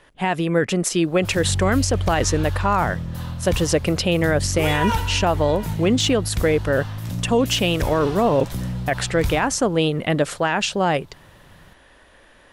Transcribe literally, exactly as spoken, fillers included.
Have emergency winter storm supplies in the car, such as a container of sand, shovel, windshield scraper, tow chain or rope, extra gasoline, and a flashlight.